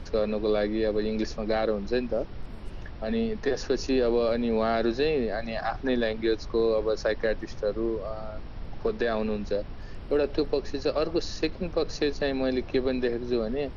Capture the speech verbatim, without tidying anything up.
गर्नको लागि अब इङ्ग्लिसमा गाह्रो हुन्छ नि त। अनि त्यसपछि अब अनि उहाँहरू चाहिँ अनि आफ्नै ल्याङ्ग्वेजको अब साइकियाट्रिस्टहरू खोज्दै आउनुहुन्छ एउटा त्यो पक्ष चाहिँ। अर्को सेकेन्ड पक्ष चाहिँ मैले के पनि देखेको छु भने